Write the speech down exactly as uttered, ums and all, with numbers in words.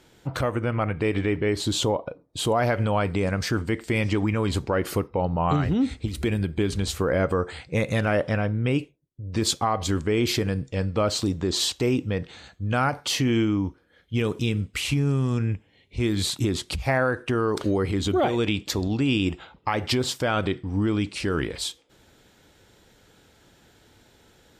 cover them on a day-to-day basis, so so I have no idea. And I'm sure Vic Fangio, we know he's a bright football mind. Mm-hmm. He's been in the business forever. And, and I and I make this observation and, and thusly this statement not to, you know, impugn his his character or his ability right. to lead. I just found it really curious.